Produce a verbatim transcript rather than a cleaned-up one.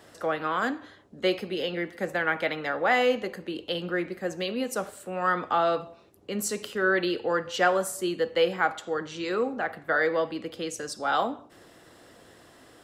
going on. They could be angry because they're not getting their way. They could be angry because maybe it's a form of insecurity or jealousy that they have towards you. That could very well be the case as well.